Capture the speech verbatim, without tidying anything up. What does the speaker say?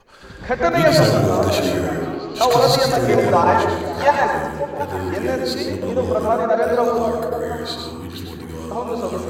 ವರದಿಯನ್ನು ಕೇಳಿದ್ದಾರೆ. N S N S C ಇದು ಪ್ರಧಾನಿ ನರೇಂದ್ರ ಮೋದಿ ಹೌದು ಸರ್